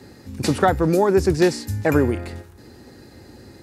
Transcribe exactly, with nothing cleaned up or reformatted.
And subscribe for more. This exists every week.